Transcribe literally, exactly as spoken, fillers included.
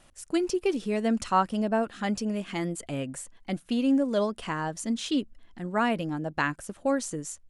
Squinty could hear them talking about hunting the hens' eggs and feeding the little calves and sheep and riding on the backs of horses.